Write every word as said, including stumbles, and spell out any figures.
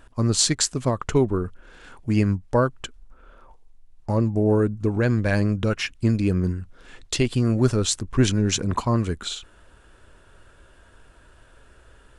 On the sixth of October, we embarked on board the Rembang Dutch Indiaman, taking with us the prisoners and convicts.